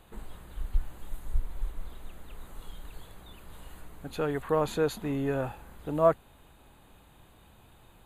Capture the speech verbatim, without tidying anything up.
That's how you process the uh, the knock.